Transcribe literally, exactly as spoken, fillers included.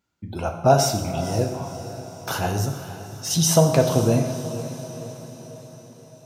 Rue de la Passe du Lièvre, treize, six cent quatre-vingts